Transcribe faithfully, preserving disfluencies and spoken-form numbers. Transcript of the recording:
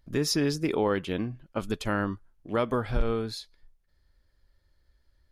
This is the origin of the term rubber hose.